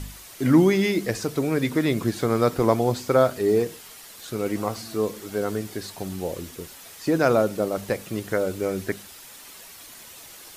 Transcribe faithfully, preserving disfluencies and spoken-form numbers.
lui è stato uno di quelli in cui sono andato alla mostra e sono rimasto veramente sconvolto, sia dalla, dalla tecnica, dalla tec-